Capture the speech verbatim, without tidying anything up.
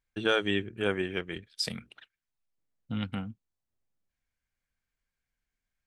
Já vi, já vi, já vi. Sim. Uhum.